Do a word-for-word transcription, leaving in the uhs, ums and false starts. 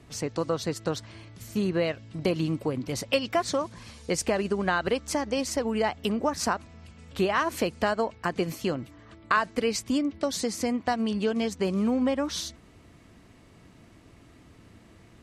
todos estos ciberdelincuentes. El caso es que ha habido una brecha de seguridad en WhatsApp que ha afectado, atención, a trescientos sesenta millones de números